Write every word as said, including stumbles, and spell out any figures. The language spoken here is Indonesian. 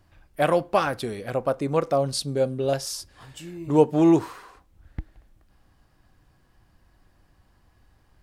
Eropa cuy, Eropa Timur tahun sembilan belas dua puluh.